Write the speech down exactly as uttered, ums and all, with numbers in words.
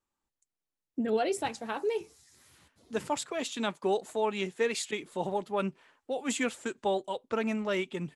No worries, thanks for having me. The first question I've got for you, very straightforward one. What was your football upbringing like, and